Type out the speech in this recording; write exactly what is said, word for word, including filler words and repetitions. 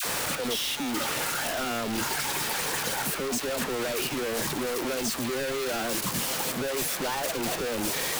from a sheet. Um, for example, right here, where it runs very, uh, very flat and thin.